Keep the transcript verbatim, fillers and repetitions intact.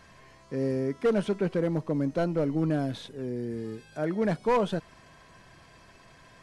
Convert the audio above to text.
eh, que nosotros estaremos comentando algunas, eh, algunas cosas.